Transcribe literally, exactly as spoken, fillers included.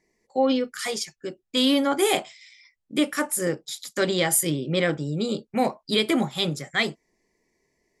こういう解釈っていうので、で、かつ聞き取りやすいメロディーにも入れても変じゃない。